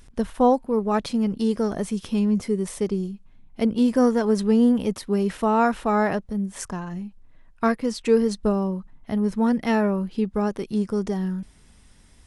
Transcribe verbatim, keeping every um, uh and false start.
The folk were watching an eagle as he came into the city, an eagle that was winging its way far, far up in the sky. Arcas drew his bow, and with one arrow he brought the eagle down.